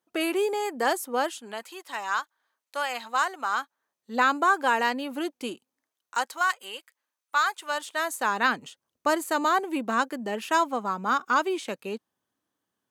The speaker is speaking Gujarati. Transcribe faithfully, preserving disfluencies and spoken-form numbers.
પેઢીને દસ વર્ષ નથી થયા તો અહેવાલમાં લાંબા ગાળાની વૃદ્ધિ અથવા એક પાંચ વર્ષના સારાંશ પર સમાન વિભાગ દર્શાવવામાં આવી શકે.